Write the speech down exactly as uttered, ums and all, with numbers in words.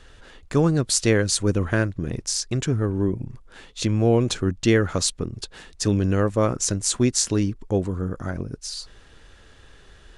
Going upstairs with her handmaids into her room, she mourned her dear husband till Minerva sent sweet sleep over her eyelids.